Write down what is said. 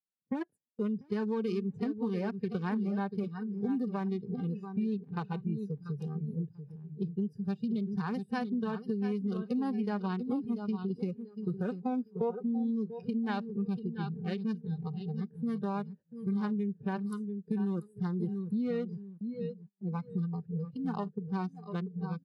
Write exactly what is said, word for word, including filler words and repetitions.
Und der wurde eben temporär für drei Monate umgewandelt in ein Spielparadies sozusagen. Und ich bin zu verschiedenen Tageszeiten dort gewesen und immer wieder waren unterschiedliche Bevölkerungsgruppen, Kinder aus unterschiedlichen Alters und auch Erwachsene dort und haben den Platz genutzt, haben gespielt. Erwachsene haben auf ihre Kinder aufgepasst, manche Erwachsene